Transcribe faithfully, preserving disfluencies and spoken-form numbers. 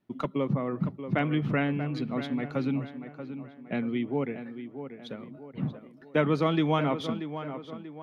a couple of our couple of family friends and also my cousin, and we voted. So that was only one option.